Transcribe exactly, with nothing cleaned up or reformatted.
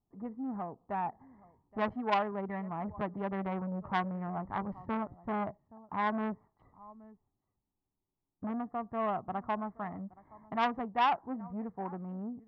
gives me hope that, yes, you are later in life, but the other day when you called me, you're like, I was so upset, I almost made myself throw up, but I called my friend. And I was like, that was beautiful to me,